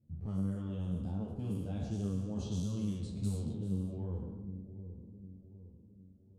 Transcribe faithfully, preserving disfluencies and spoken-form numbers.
primarily on the battlefield. Actually, there were more civilians killed in the war